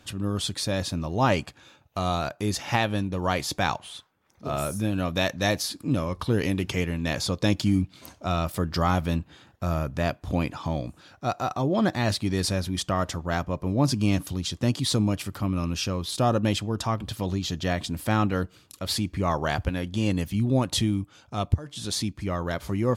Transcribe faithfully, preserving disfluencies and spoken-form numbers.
entrepreneurial success and the like, uh, is having the right spouse. Yes. Uh, then, you know, that that's, you know, a clear indicator in that. So thank you, uh, for driving, uh, that point home. Uh, I, I want to ask you this as we start to wrap up. And once again, Felicia, thank you so much for coming on the show. Startup Nation, we're talking to Felicia Jackson, founder of C P R Wrap. And again, if you want to uh, purchase a C P R Wrap for your